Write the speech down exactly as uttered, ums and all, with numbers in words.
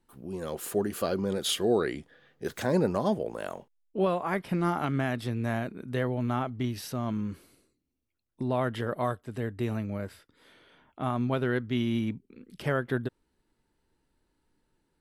you know, forty-five minute story is kind of novel now. Well, I cannot imagine that there will not be some larger arc that they're dealing with, um, whether it be character